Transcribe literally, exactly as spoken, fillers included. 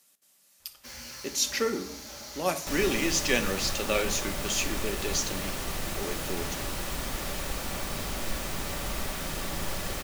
It's true. Life really is generous to those who pursue their destiny, Boyd thought.